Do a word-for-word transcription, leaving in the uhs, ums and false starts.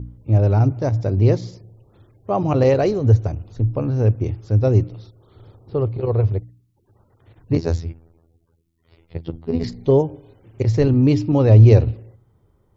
en adelante hasta el diez. Vamos a leer ahí donde están, sin ponerse de pie, sentaditos. Solo quiero reflexionar. Dice así: Jesucristo es el mismo de ayer,